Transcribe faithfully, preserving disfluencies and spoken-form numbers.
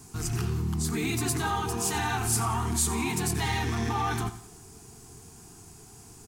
Sweetest notes and sad songs, sweetest and immortal.